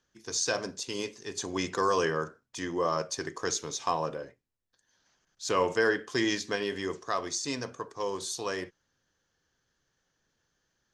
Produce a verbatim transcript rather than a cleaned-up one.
The seventeenth, it's a week earlier due uh, to the Christmas holiday. So very pleased. Many of you have probably seen the proposed slate.